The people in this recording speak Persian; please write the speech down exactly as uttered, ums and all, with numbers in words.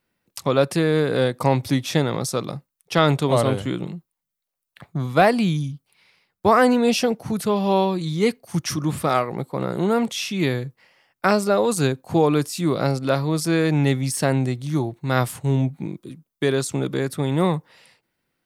حالت کامپلیکشنه مثلا چند تا مثلا آره. توی دون. ولی با انیمیشن کوتاها یک کوچولو فرق میکنن. اونم چیه؟ از لحاظ کوالیتی و از لحاظ نویسندگی و مفهوم برسونه بهتون اینا